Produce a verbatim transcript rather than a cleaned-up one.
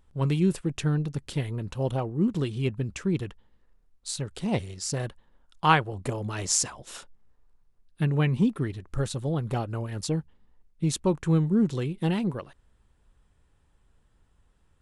When the youth returned to the king and told how rudely he had been treated, Sir Kay said, "I will go myself." And when he greeted Percival and got no answer, he spoke to him rudely and angrily.